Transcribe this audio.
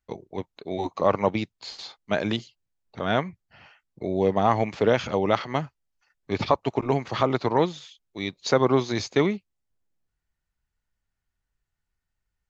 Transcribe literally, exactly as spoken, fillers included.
وبت- وقرنبيط مقلي. تمام. ومعاهم فراخ او لحمه، بيتحطوا كلهم في حله الرز ويتساب الرز يستوي.